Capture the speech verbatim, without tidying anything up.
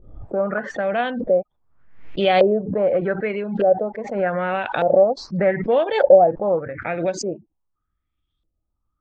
fui a un restaurante y ahí pe- yo pedí un plato que se llamaba arroz del pobre o al pobre, algo así.